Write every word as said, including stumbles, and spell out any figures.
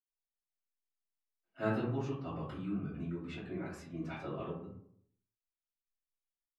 هذا البرج طابقي مبني بشكل عكسي تحت الأرض.